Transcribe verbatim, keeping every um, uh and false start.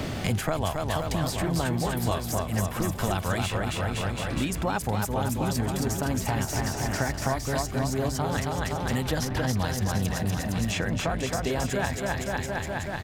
and Trello help teams streamline workflows and improve collaboration. These platforms allow users to assign tasks, track progress in real time, and adjust timelines as needed, ensuring projects stay on track.